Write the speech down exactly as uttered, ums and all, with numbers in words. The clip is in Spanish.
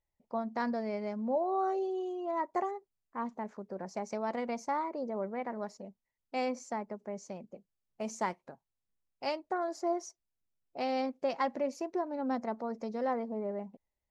contando desde muy atrás hasta el futuro. O sea, se va a regresar y devolver algo así. Exacto, presente. Exacto. Entonces, este, al principio a mí no me atrapó, este, yo la dejé de ver.